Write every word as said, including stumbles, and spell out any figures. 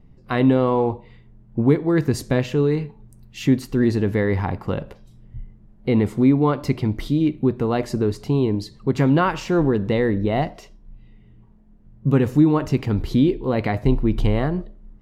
I know Whitworth especially shoots threes at a very high clip. And if we want to compete with the likes of those teams, which I'm not sure we're there yet, but if we want to compete like I think we can,